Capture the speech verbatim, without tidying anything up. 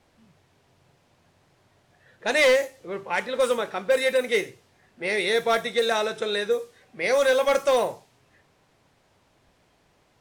కానీ ఇప్పుడు పార్టీల కోసం కంపేర్ చేయడానికి ఇది మేము ఏ పార్టీకి వెళ్ళే ఆలోచన లేదు, మేము నిలబడతాం.